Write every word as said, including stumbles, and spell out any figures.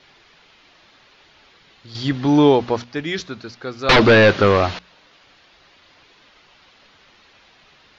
Ебло, повтори, что ты сказал до этого.